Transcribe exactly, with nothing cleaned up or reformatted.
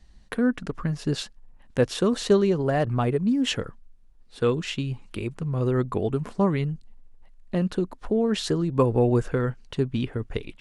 occurred to the princess that so silly a lad might amuse her. So she gave the mother a golden florin, and took poor silly Bobo with her to be her page.